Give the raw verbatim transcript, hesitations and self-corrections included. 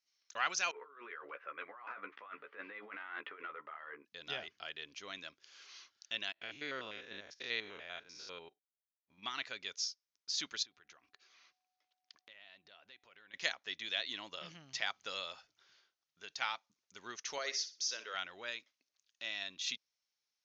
Or I was out earlier with them, and we're all having fun. But then they went on to another bar, and, and yeah. I, I didn't join them. And I, I hear like, the next day what happened. So Monica gets super, super drunk, and uh, they put her in a cab. They do that, you know, the mm-hmm. tap the the top, the roof twice, send her on her way, and she